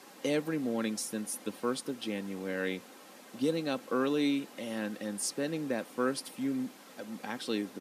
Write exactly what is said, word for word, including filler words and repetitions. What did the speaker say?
every morning since the first of January, getting up early and, and spending that first few, actually the